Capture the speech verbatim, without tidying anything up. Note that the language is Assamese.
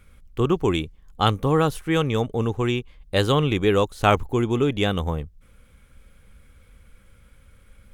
তদুপৰি, আন্তঃৰাষ্ট্ৰীয় নিয়ম অনুসৰি এজন লিবেৰ'ক চাৰ্ভ কৰিবলৈ দিয়া নহয়।